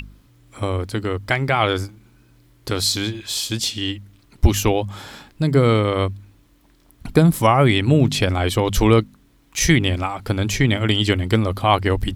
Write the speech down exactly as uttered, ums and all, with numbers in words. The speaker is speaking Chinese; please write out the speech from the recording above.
呃这个尴尬的的时时期不说，那个跟 Ferrari 目前来说，除了去年啦，可能去年二零一九年跟 Leclerc 有比